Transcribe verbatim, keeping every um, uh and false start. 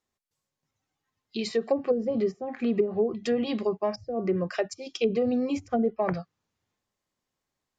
Il se composait de cinq libéraux, deux libres penseurs démocratiques et deux ministres indépendants.